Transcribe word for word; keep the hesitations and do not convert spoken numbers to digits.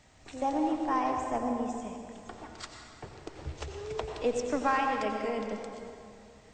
seventy-five seventy-six. It's provided a good